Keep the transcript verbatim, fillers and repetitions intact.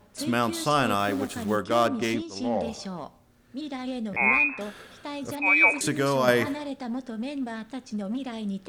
It's Mount Sinai, which is where God gave the law. Years ago, I